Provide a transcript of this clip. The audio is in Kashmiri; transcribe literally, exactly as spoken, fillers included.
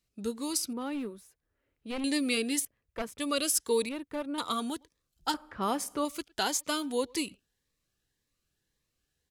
بہٕ گوس مایوس ییٚلہ نہٕ میٲنس کسٹمرس کورئیر کرنہٕ آمت اکھ خاص تحفہٕ تس تام ووتُے۔